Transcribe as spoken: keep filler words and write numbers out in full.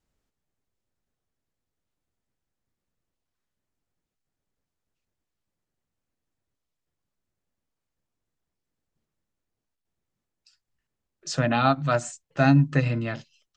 Suena bastante genial.